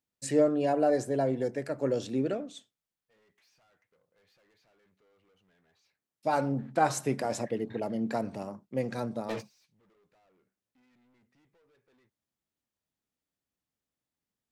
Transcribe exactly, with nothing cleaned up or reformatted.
y habla desde la biblioteca con los libros. Exacto, esa que sale en todos los memes. Fantástica esa película, me encanta, me encanta. Es brutal. Y mi tipo de película